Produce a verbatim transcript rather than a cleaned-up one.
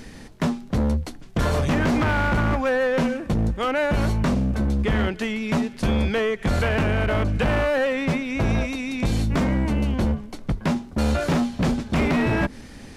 Oh, here's my way, honey, guaranteed to make a better day.